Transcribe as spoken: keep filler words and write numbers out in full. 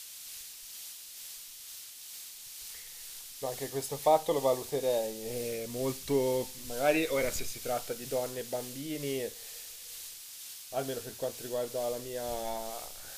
No, anche questo fatto lo valuterei, è molto, magari ora se si tratta di donne e bambini, almeno per quanto riguarda la mia,